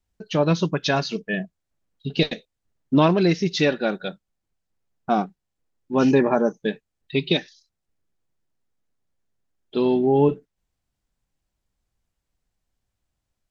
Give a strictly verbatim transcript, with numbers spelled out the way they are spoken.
चौदह सौ पचास रुपए है। ठीक है। नॉर्मल एसी चेयर कार का। हाँ। वंदे भारत पे। ठीक है। तो वो